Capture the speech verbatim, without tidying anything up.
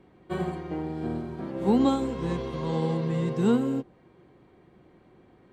Vous m'avez promis de